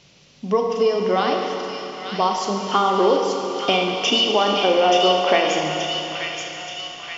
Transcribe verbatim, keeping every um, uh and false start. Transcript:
Brookville Drive, Ba Song Pa Road, and T one Arrival Crescent.